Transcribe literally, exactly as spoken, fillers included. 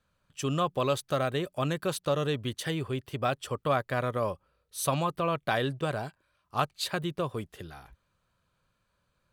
ଚୂନ ପଲସ୍ତରାରେ ଅନେକ ସ୍ତରରେ ବିଛାଇ ହୋଇଥିବା ଛୋଟ ଆକାରର ସମତଳ ଟାଇଲ୍ ଦ୍ୱାରା ଆଚ୍ଛାଦିତ ହୋଇଥିଲା ।